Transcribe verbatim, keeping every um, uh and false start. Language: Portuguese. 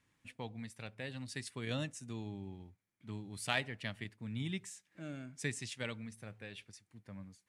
tipo, alguma estratégia? Não sei se foi antes do... do o Scyther tinha feito com o Nilix. Ah. Não sei se vocês tiveram alguma estratégia, tipo assim, puta, mano,